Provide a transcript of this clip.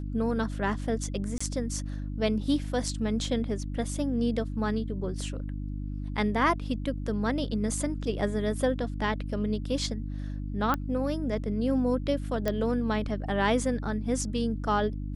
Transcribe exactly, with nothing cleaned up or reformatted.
known of Raphael's existence when he first mentioned his pressing need of money to Bulstrode, and that he took the money innocently as a result of that communication, not knowing that a new motive for the loan might have arisen on his being called